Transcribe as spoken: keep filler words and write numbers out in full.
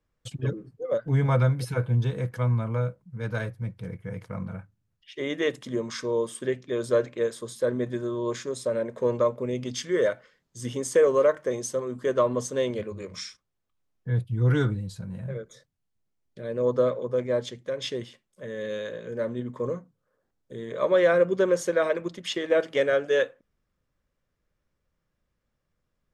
Şimdi Değil mi? uyumadan bir saat önce ekranlarla veda etmek gerekiyor ekranlara. Şeyi de etkiliyormuş o, sürekli özellikle sosyal medyada dolaşıyorsan hani konudan konuya geçiliyor ya, zihinsel olarak da insan uykuya dalmasına engel oluyormuş. Evet, yoruyor bir de insanı yani. Evet. Yani o da o da gerçekten şey, e, önemli bir konu. E, ama yani bu da mesela hani bu tip şeyler genelde